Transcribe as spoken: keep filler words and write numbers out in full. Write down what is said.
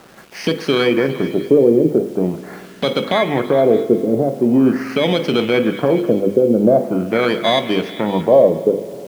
six or eight inches. It's really interesting. But the problem with that is that they have to use so much of the vegetation that then the nest is very obvious from above. But